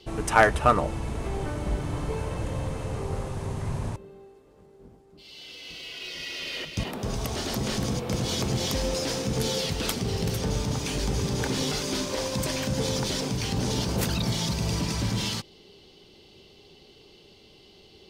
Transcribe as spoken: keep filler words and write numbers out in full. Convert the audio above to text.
the entire tunnel.